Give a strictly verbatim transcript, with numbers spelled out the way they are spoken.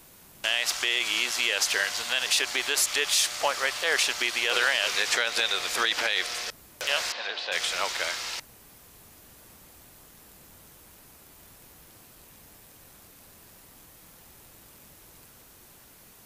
Nice, big, easy S-turns, and then it should be this ditch point right there should be the other end. It turns into the three paved yep. intersection, okay.